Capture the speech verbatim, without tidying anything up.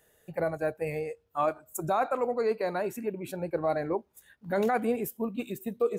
कराना चाहते हैं और ज़्यादातर लोगों को यही कहना है, इसीलिए एडमिशन नहीं करवा रहे हैं लोग। गंगा दीन स्कूल की स्थिति तो